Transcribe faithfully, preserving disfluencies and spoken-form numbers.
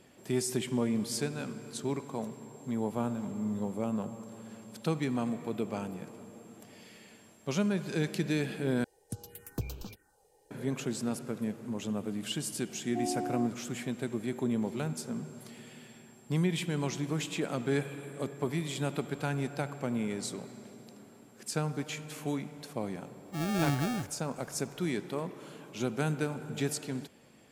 Ty jesteś moim synem, córką, miłowanym, miłowaną. W Tobie mam upodobanie. Możemy, kiedy większość z nas, pewnie może nawet i wszyscy, przyjęli sakrament Chrztu Świętego w wieku niemowlęcym, nie mieliśmy możliwości, aby odpowiedzieć na to pytanie: tak, Panie Jezu, chcę być Twój, Twoja. Tak, chcę, akceptuję to, że będę dzieckiem